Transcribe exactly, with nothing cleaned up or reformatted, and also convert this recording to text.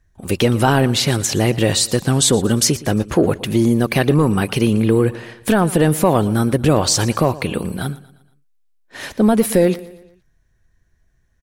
Hon fick en varm känsla i bröstet när hon såg dem sitta med portvin och kardemummakringlor framför den falnande brasan i kakelugnen. De hade följt